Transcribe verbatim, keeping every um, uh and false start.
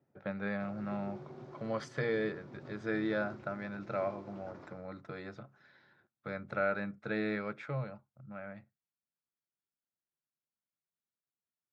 Depende de uno c- cómo esté ese día también el trabajo, como el tumulto y eso. Puede entrar entre ocho o nueve.